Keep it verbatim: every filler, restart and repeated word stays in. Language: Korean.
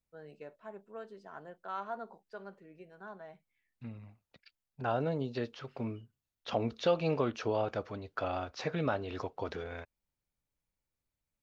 이게 팔이 부러지지 않을까 하는 걱정은 들기는 하네. 음, 나는 이제 조금 정적인 걸 좋아하다 보니까 책을 많이 읽었거든.